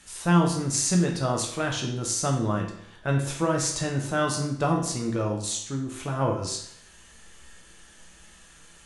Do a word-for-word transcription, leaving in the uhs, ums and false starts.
Thousand scimitars flash in the sunlight, and thrice ten thousand dancing girls strew flowers.